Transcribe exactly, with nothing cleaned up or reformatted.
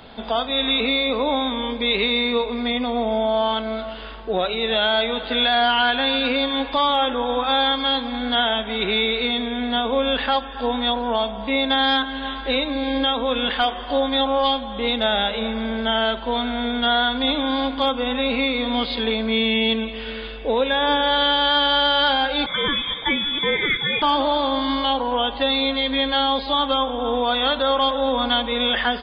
قبله هم به يؤمنون وإذا يتلى عليهم قالوا آمنا به إنه الحق من ربنا إنه الحق من ربنا إنا كنا من قبله مسلمين أولئك هم مرتين بما صبروا ويدرؤون بالحسنات